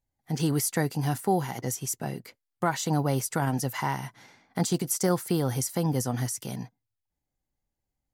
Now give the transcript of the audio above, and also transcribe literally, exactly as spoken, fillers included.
and he was stroking her forehead as he spoke, brushing away strands of hair, and she could still feel his fingers on her skin.